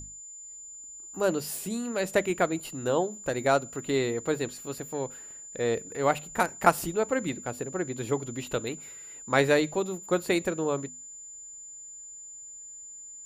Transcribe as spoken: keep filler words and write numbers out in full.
Mano, sim, mas tecnicamente não, tá ligado? Porque, por exemplo, se você for... É, eu acho que ca cassino é proibido, cassino é proibido, o jogo do bicho também. Mas aí quando, quando você entra no âmbito...